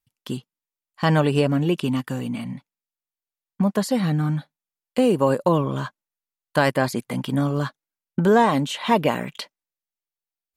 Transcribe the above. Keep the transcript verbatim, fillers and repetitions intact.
Ki. Hän oli hieman likinäköinen. Mutta sehän on, ei voi olla, taitaa sittenkin olla, Blanche Haggard.